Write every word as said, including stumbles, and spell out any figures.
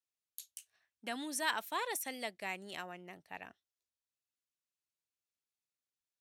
Da mu za a fara sallar gani a wannan karon.